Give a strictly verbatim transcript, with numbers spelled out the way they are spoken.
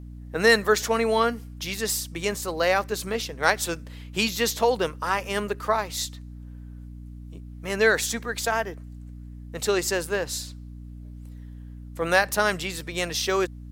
And then verse twenty-one, Jesus begins to lay out this mission, right? So he's just told him, I am the Christ. Man, they're super excited until he says this. From that time, Jesus began to show his